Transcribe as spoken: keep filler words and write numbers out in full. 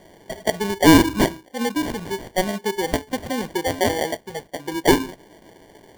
La stabilità, come dice giustamente tu, è molto semplice da dare alla fine stabilità.